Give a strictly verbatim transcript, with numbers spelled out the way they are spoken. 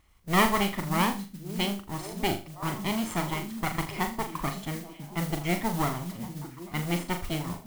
Nobody could write, think, or speak on any subject but the Catholic question and the Duke of Wellington and Mister Peel.